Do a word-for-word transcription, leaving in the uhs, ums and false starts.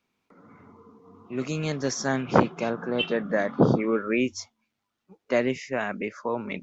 Looking at the sun, he calculated that he would reach Tarifa before midnight.